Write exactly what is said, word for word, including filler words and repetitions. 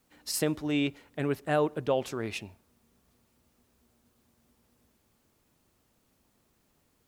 simply and without adulteration.